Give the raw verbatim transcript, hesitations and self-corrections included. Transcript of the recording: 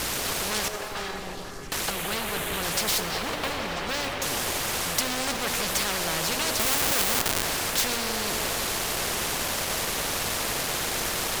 was um, a way with politicians who overtly, deliberately tell lies. You know, it's one thing to